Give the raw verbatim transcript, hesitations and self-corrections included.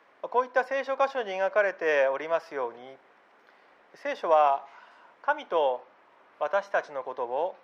こういった聖書箇所に描かれておりますように、聖書は神と私たちのことを